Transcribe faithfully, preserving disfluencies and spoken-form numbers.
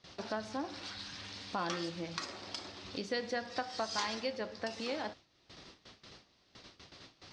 हल्का सा पानी है। इसे जब तक पकाएंगे जब तक ये